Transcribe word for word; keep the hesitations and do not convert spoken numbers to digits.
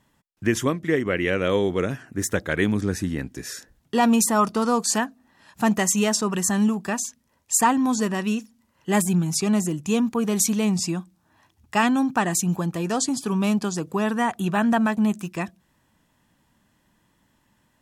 De su amplia y variada obra, destacaremos las siguientes: La Misa Ortodoxa, Fantasía sobre San Lucas, Salmos de David, Las Dimensiones del Tiempo y del Silencio, Canon para cincuenta y dos instrumentos de cuerda y banda magnética,